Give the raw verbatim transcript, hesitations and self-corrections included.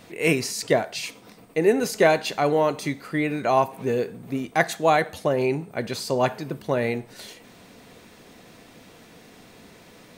a sketch. And in the sketch, I want to create it off the, the X Y plane. I just selected the plane.